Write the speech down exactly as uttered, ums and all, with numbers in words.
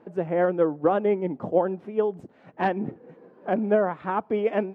of hair, and they're running in cornfields, and and they're happy, and